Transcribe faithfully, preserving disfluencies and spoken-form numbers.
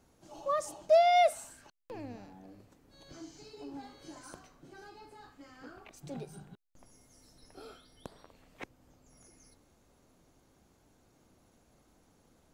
What's this? Hmm. Let's do this.